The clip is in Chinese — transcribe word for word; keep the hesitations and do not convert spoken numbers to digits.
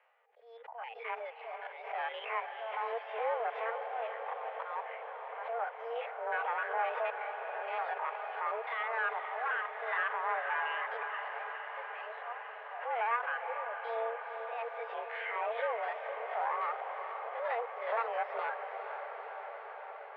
衣柜开始出门的离开书包，其实我相对好，还有衣服啊，还有一些没有的床单啊，什么袜子啊，还有啊一大堆。就等于说，为了要把录音这件事情排入我的生活啊，不能指望有什么